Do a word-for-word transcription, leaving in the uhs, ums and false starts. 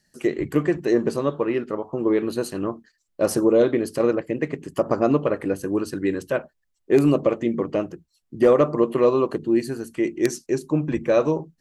Que creo que empezando por ahí el trabajo en gobierno es ese, ¿no? Asegurar el bienestar de la gente que te está pagando para que le asegures el bienestar. Es una parte importante. Y ahora, por otro lado, lo que tú dices es que es, es complicado